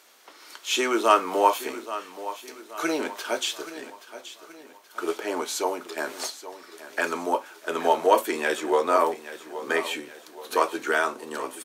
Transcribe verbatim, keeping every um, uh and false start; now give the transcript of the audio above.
She was on morphine. Couldn't even touch the thing because the pain was so intense. And the more and the more morphine, as you well know, makes you start to drown in your own